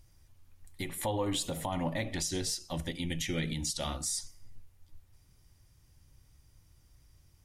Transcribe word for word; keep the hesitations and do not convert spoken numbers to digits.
It follows the final ecdysis of the immature instars.